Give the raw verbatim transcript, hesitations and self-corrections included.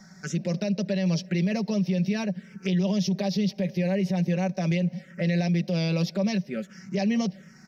Y por tanto tenemos primero concienciar y luego en su caso inspeccionar y sancionar también en el ámbito de los comercios. Y al mismo